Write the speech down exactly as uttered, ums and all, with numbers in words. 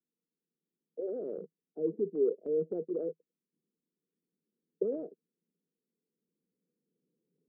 É, aí tipo, é, fatura... é,